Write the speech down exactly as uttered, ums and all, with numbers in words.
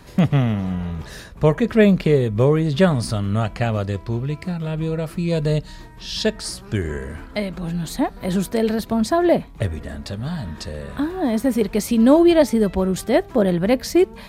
¿Por qué creen que Boris Johnson no acaba de publicar la biografía de Shakespeare? Eh, pues no sé. ¿Es usted el responsable? Evidentemente. Ah, es decir, que si no hubiera sido por usted, por el Brexit,